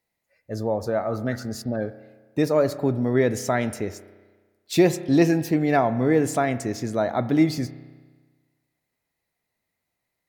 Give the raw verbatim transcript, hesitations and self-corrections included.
as well. So I was mentioning Snow. This artist called Maria the Scientist. Just listen to me now. Maria the Scientist. She's like, I believe she's